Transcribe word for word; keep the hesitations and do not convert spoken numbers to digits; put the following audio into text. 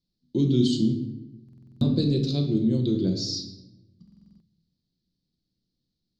Au-dessous, impénétrable mur de glace.